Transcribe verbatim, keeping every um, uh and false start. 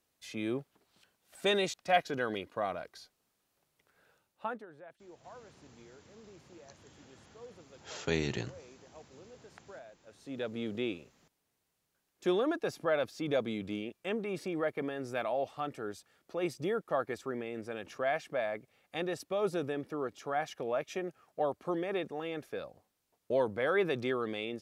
issue, finished taxidermy products. Hunters, after you harvested deer, M D C asks that you dispose of the carcass to help limit the spread of C W D. To limit the spread of C W D, M D C recommends that all hunters place deer carcass remains in a trash bag and dispose of them through a trash collection or permitted landfill, or bury the deer remains